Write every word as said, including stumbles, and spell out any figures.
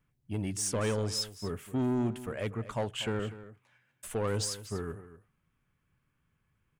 You need soils for food, for agriculture, forests for